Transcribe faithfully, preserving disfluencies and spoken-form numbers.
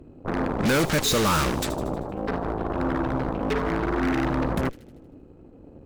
No pets allowed.